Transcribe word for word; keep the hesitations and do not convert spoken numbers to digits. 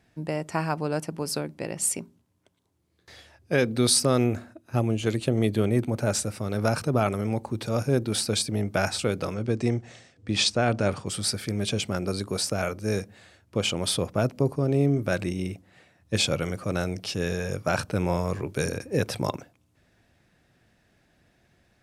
به تحولات بزرگ برسیم. دوستان همونجوری که میدونید متاسفانه وقت برنامه ما کوتاه. دوست داشتیم این بحث رو ادامه بدیم، بیشتر در خصوص فیلم چشم اندازی گسترده با شما صحبت بکنیم، ولی اشاره میکنن که وقت ما رو به اتمامه.